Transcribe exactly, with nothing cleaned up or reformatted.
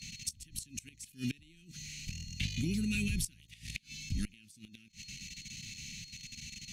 tips and tricks for video, go over to my website, mark amston dot com.